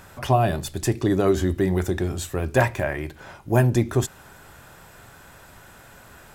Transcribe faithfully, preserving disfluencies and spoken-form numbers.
clients, particularly those who've been with us for a decade, when did customers